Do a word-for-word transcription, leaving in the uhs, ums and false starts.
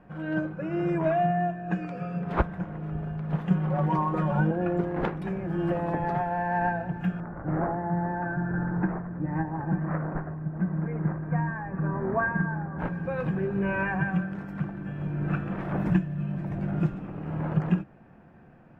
Be with me. I wanna hold you now, now, now. Green skies are wild and fuzzy now.